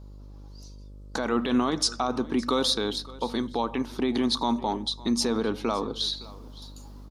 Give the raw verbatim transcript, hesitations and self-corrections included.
Carotenoids are the precursors of important fragrance compounds in several flowers.